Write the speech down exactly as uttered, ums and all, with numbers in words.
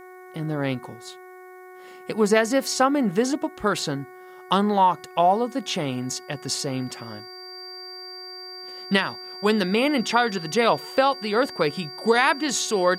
and their ankles. It was as if some invisible person unlocked all of the chains at the same time. Now, when the man in charge of the jail felt the earthquake, he grabbed his sword